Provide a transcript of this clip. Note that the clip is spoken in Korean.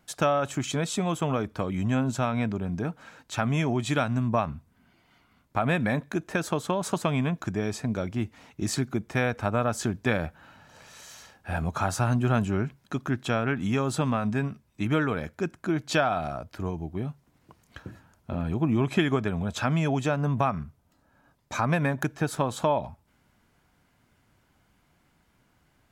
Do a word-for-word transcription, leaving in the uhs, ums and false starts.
스타 출신의 싱어송라이터 윤현상의 노래인데요. 잠이 오질 않는 밤. 밤의 맨 끝에 서서 서성이는 그대의 생각이 이슬 끝에 다다랐을 때, 에, 뭐 가사 한 줄 한 줄 끝 글자를 이어서 만든 이별 노래 끝 글자 들어보고요. 어, 요걸 이렇게 읽어야 되는구나. 잠이 오지 않는 밤. 밤의 맨 끝에 서서